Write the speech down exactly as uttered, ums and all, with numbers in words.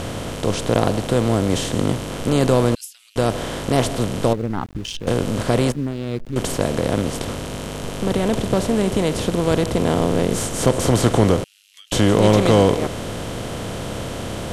to što radi, to je moje mišljenje. Nije dovoljno samo da nešto dobro napiše. Harizma je ključ svega, ja mislim. Marijana, pretpostavljam da ni ti nećeš odgovoriti na ovaj... Samo sekunda. Znači, ono kao...